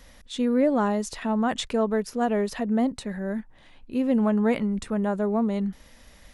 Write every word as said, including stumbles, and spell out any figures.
She realized how much Gilbert's letters had meant to her, even when written to another woman.